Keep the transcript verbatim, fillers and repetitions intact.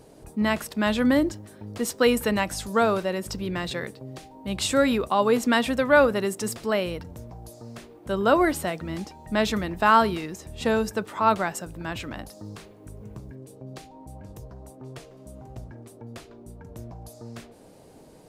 Next measurement displays the next row that is to be measured. Make sure you always measure the row that is displayed. The lower segment, Measurement Values, shows the progress of the measurement.